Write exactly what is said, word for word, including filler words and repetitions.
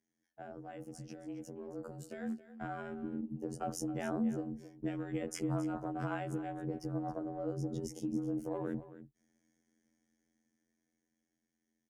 Uh, life is a journey, it's a roller coaster. Um, there's ups and downs, and never get too hung up on the highs and never get too hung up on the lows, and just keep moving forward.